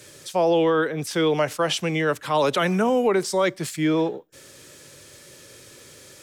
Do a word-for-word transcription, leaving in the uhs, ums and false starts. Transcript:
follower until my freshman year of college. I know what it's like to feel